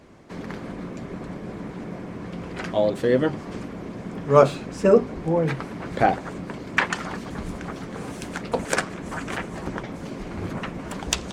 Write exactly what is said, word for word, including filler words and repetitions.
All in favor? Rush. Silk. Warren. Pat.